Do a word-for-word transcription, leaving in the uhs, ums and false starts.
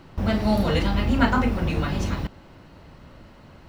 มันงงหมดเลยทั้งนั้นที่มันต้องเป็นคนดิวมาให้ฉัน